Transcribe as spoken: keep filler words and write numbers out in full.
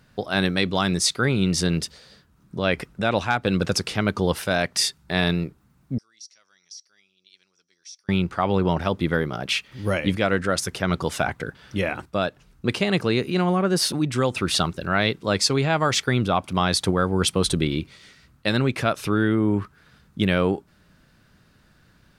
and it may blind the screens, and like that'll happen, but that's a chemical effect, and grease covering a screen, even with a bigger screen, probably won't help you very much. Right. You've got to address the chemical factor. Yeah. But mechanically, you know, a lot of this, we drill through something, right? Like, so we have our screens optimized to where we're supposed to be, and then we cut through, you know,